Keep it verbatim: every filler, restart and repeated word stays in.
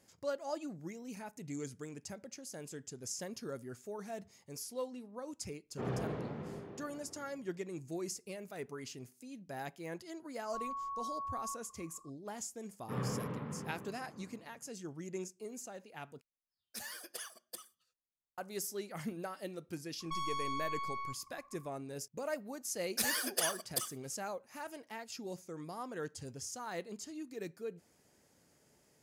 But all you really have to do is bring the temperature sensor to the center of your forehead and slowly rotate to the temple. During this time, you're getting voice and vibration feedback, and in reality, the whole process takes less than five seconds. After that, you can access your readings inside the application. Obviously, I'm not in the position to give a medical perspective on this, but I would say if you are testing this out, have an actual thermometer to the side until you get a good